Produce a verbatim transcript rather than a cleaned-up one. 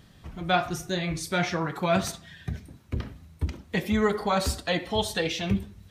about this thing, special request. If you request a pull station